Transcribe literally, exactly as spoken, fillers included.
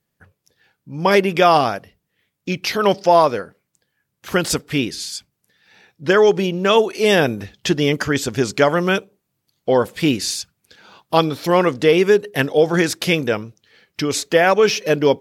mighty God, eternal Father, Prince of Peace. There will be no end to the increase of his government or of peace on the throne of David and over his kingdom, to establish and to